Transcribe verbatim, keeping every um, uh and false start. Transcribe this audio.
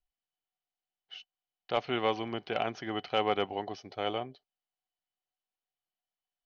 Staffel war somit der einzige Betreiber der Broncos in Thailand.